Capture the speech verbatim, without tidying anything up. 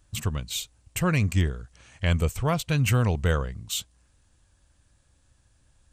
instruments, turning gear, and the thrust and journal bearings.